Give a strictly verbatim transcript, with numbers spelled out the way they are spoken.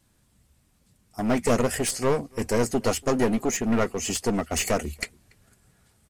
Hamaika erregistro eta ez dut aspaldian ikusi honelako sistema kaxkarrik.